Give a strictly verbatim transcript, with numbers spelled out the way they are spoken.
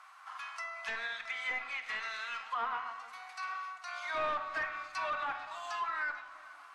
del bien y del mal, yo tengo la culpa.